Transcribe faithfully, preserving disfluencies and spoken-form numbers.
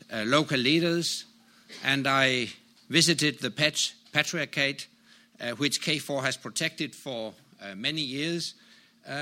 uh, local leaders, and I visited the Pet Patriarchate, uh, which K four has protected for uh, many years.